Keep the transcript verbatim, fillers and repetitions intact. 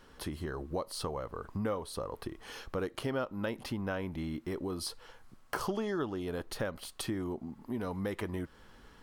here whatsoever. No subtlety. But it came out in nineteen ninety. It was clearly an attempt to, you know, make a new